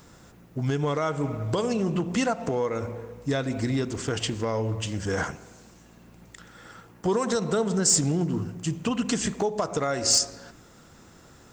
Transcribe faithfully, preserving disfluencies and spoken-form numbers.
o memorável banho do Pirapora e a alegria do festival de inverno. Por onde andamos nesse mundo, de tudo que ficou para trás,